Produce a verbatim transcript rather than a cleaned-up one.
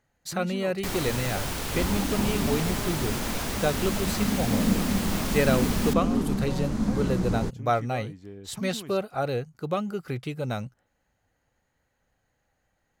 सानैयारी गेलेनाया बेडमिन्टननि बयनिख्रुइबो गाग्लोबलुसिन महर, जेराव गोबां रुजुथायजों बोलोगोनां बारनाय स्मेशफोर आरो गोबां गोख्रैथि गोनां